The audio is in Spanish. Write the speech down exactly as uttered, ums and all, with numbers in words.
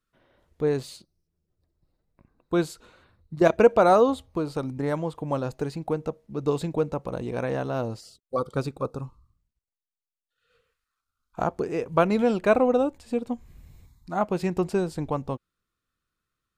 Pues, pues ya preparados, pues saldríamos como a las tres cincuenta, dos cincuenta para llegar allá a las cuatro, casi cuatro. Ah, pues eh, van a ir en el carro, ¿verdad? ¿Sí es cierto? Ah, pues sí, entonces en cuanto